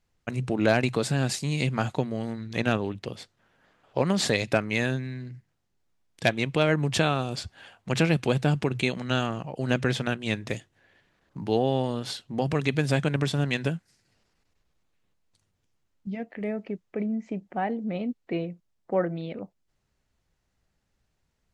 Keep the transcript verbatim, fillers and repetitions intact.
manipular y cosas así es más común en adultos. O no sé, también, también puede haber muchas, muchas respuestas porque una, una persona miente. ¿Vos, vos por qué pensás que una persona miente? Yo creo que principalmente por miedo.